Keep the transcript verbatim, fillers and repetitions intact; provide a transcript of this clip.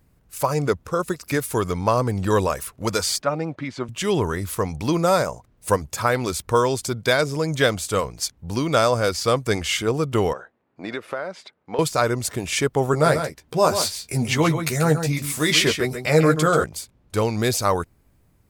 Find the perfect gift for the mom in your life with a stunning piece of jewelry from Blue Nile. From timeless pearls to dazzling gemstones, Blue Nile has something she'll adore. Need it fast? Most items can ship overnight. Right. Plus, Plus, enjoy, enjoy guaranteed, guaranteed free shipping, shipping and, and returns. returns. Don't miss our